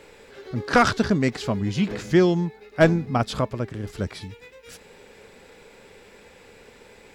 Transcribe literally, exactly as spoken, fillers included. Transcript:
Een krachtige mix van muziek, film en maatschappelijke reflectie.